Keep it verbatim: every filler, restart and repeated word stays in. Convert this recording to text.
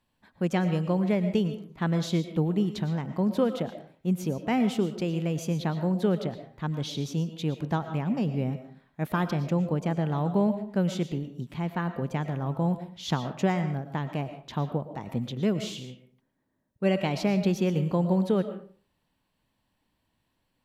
会将员工认定他们是独立承揽工作者，因此有半数这一类线上工作者，他们的时薪只有不到两美元，而发展中国家的劳工更是比已开发国家的劳工少赚了大概超过百分之六十。为了改善这些零工工作